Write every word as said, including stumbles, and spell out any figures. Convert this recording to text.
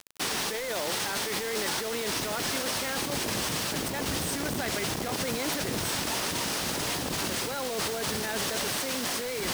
bail after hearing that Joni and Shotzi was cancelled, attempted suicide by jumping into this. As well, local legend has it that the same day